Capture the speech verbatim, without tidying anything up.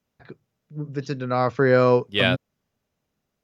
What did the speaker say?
Vincent D'Onofrio. Yeah.